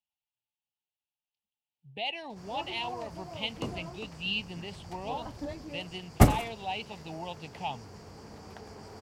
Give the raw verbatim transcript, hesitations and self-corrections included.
Better one hour of repentance and good deeds in this world than the entire life of the world to come.